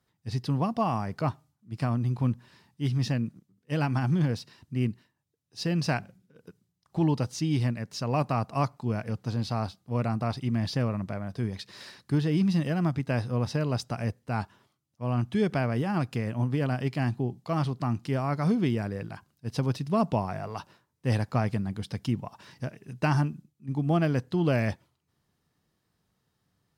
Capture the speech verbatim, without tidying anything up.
Ja sitten sun vapaa-aika, mikä on niin kuin ihmisen elämää myös, niin sen sä kulutat siihen, että sä lataat akkuja, jotta sen saa, voidaan taas imeä seuraavana päivänä tyhjäksi. Kyllä se ihmisen elämä pitäisi olla sellaista, että työpäivän jälkeen on vielä ikään kuin kaasutankkia aika hyvin jäljellä, että sä voit sitten vapaa-ajalla tehdä kaiken näköistä kivaa. Ja tämähän niin kuin monelle tulee